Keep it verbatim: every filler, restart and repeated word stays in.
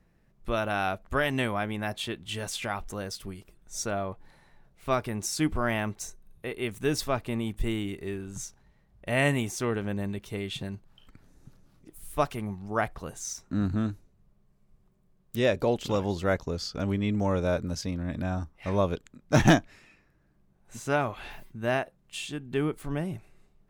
But uh, brand new. I mean, that shit just dropped last week. So, fucking super amped. If this fucking E P is any sort of an indication, fucking reckless. Mm-hmm. Yeah, Gulch level's reckless, and we need more of that in the scene right now. I love it. So, that should do it for me.